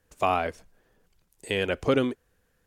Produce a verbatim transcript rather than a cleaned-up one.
five. And I put them